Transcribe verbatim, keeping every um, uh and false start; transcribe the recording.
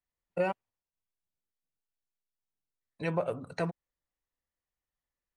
آه، يبقى طب